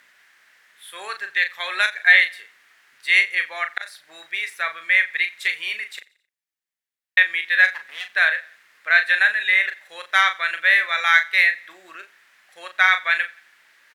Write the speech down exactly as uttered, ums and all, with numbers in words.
शोध देखौलक अछि जे Abbott's booby सबमे वृक्षहीन क्षेत्र मीटरक भीतर प्रजनन लेल खोता बनबय वलाकेँ दूर खोता बन